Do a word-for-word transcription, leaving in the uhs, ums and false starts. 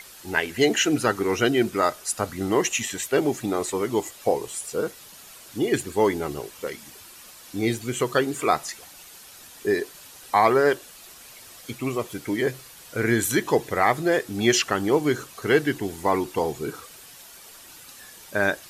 Największym zagrożeniem dla stabilności systemu finansowego w Polsce nie jest wojna na Ukrainie, nie jest wysoka inflacja, ale, i tu zacytuję, ryzyko prawne mieszkaniowych kredytów walutowych